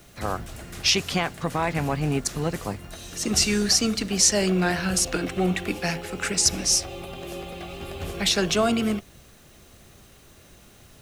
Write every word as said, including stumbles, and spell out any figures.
her. She can't provide him what he needs politically. Since you seem to be saying my husband won't be back for Christmas, I shall join him in